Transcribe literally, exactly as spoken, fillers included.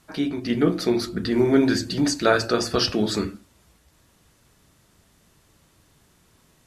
gegen die Nutzungsbedingungen des Dienstleisters verstoßen.